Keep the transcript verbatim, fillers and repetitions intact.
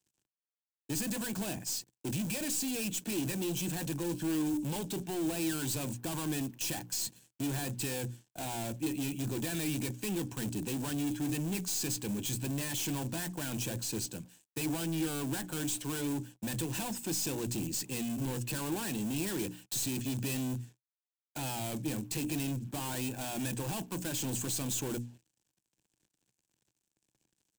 It's a different class. If you get a C H P, that means you've had to go through multiple layers of government checks. You had to, uh, you, you go down there, you get fingerprinted. They run you through the N I C S system, which is the National Background Check System. They run your records through mental health facilities in North Carolina, in the area, to see if you've been, uh, you know, taken in by uh, mental health professionals for some sort of